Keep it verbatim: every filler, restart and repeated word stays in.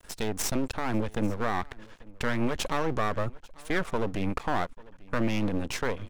stayed some time within the rock, during which Ali Baba, fearful of being caught, remained in the tree.